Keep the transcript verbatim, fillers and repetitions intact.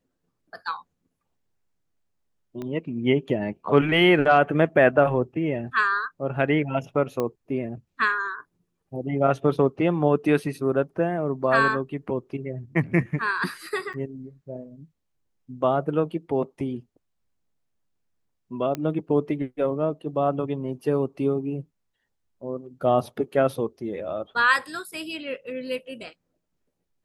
बताओ। यार ये क्या है, खुली रात में पैदा होती है हाँ। और हरी घास पर सोती है। हाँ। हरी घास पर सोती है, मोतियों सी सूरत है और हाँ। बादलों की पोती है। हाँ। ये ये क्या है? बादलों की पोती। बादलों की पोती क्या होगा कि बादलों के नीचे होती होगी और घास पे क्या सोती है यार। बादलों से ही रिलेटेड है।